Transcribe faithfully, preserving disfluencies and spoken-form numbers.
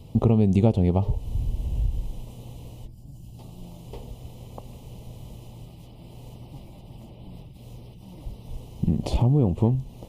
그러면 네가 정해봐. 음, 사무용품?